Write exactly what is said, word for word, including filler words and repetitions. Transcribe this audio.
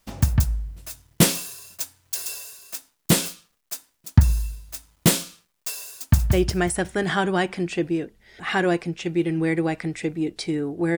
Say to myself, then how do I contribute? How do I contribute and where do I contribute to? Where